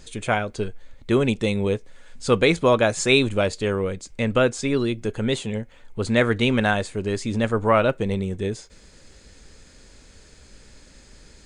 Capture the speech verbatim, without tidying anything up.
your child to do anything with. So baseball got saved by steroids. And Bud Selig, the commissioner, was never demonized for this. He's never brought up in any of this.